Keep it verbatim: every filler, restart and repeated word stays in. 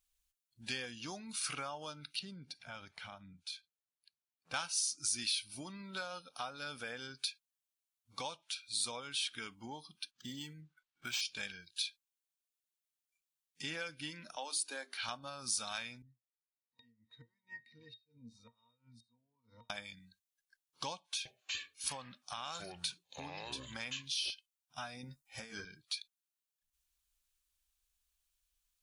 der Jungfrauen Kind erkannt, dass sich Wunder alle Welt Gott solch Geburt ihm bestellt. Er ging aus der Kammer sein, im königlichen Saal so rein, Gott von Art und Mensch ein Held.